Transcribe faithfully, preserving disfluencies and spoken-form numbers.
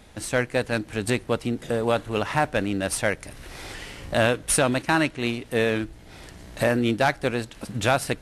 a circuit and predict what, in, uh, what will happen in a circuit. Uh, so mechanically, uh, an inductor is just a